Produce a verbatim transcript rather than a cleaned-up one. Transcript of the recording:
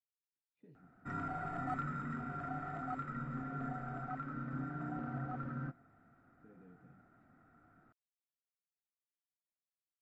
对对对。